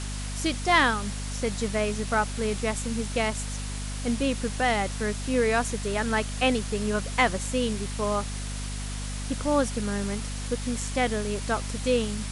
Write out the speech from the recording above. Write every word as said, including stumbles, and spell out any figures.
"Sit down," said Gervaise abruptly, addressing his guests, "and be prepared for a curiosity unlike anything you have ever seen before." He paused a moment, looking steadily at Doctor Dean.